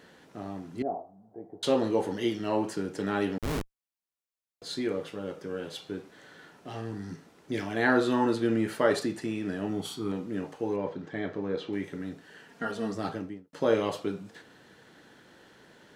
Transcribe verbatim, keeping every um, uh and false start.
um, yeah, they could suddenly go from eight and oh to, to not even Seahawks right up their ass. But um, you know, and Arizona is going to be a feisty team. They almost uh, you know pulled it off in Tampa last week. I mean, Arizona's not going to be in the playoffs, but